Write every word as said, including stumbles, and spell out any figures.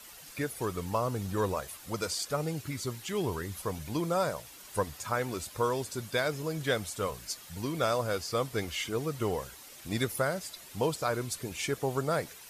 Gift for the mom in your life with a stunning piece of jewelry from Blue Nile. From timeless pearls to dazzling gemstones, Blue Nile has something she'll adore. Need it fast? Most items can ship overnight.